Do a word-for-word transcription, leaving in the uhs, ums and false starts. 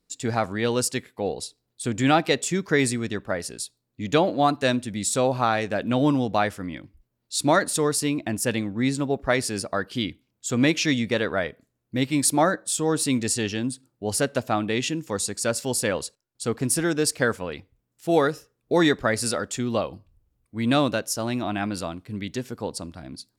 to have realistic goals. So do not get too crazy with your prices. You don't want them to be so high that no one will buy from you. Smart sourcing and setting reasonable prices are key, so make sure you get it right. Making smart sourcing decisions will set the foundation for successful sales, so consider this carefully. Fourth, or your prices are too low. We know that selling on Amazon can be difficult sometimes.